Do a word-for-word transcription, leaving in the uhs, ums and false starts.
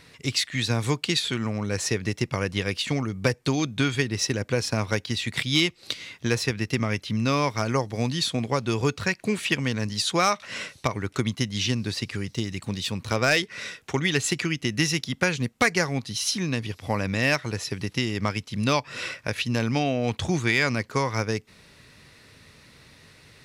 Excuse invoquée selon la C F D T par la direction, le bateau devait laisser la place à un vraquier sucrier. La C F D T Maritime Nord a alors brandi son droit de retrait confirmé lundi soir par le comité d'hygiène, de sécurité et des conditions de travail. Pour lui, la sécurité des équipages n'est pas garantie si le navire prend la mer. La C F D T Maritime Nord a finalement trouvé un accord avec